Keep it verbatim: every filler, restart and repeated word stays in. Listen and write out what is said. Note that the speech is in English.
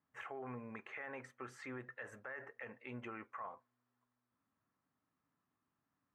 Throwing mechanics perceive it as bad and injury-prone.